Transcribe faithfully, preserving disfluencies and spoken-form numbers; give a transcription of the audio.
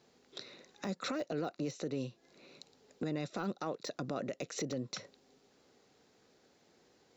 I cried a lot yesterday when I found out about the accident.